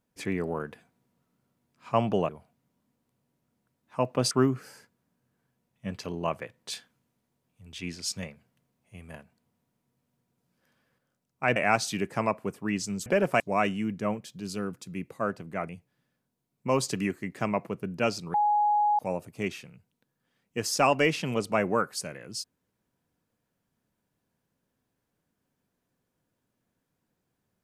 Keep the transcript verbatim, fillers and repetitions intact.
through your word. Humble us. Help us truth and to love it. In Jesus' name, amen. I asked you to come up with reasons why you don't deserve to be part of God. Most of you could come up with a dozen reasons for qualification. If salvation was by works, that is.